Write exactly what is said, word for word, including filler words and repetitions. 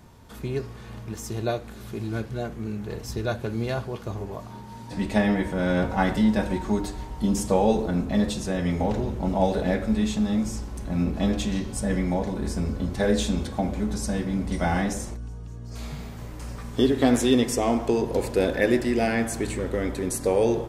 تخفيض الاستهلاك في المبنى من استهلاك المياه والكهرباء. We came with an idea that we could install an energy-saving model on all the air conditionings. An energy-saving model is an intelligent computer-saving device. Here you can see an example of the L E D lights which we are going to install.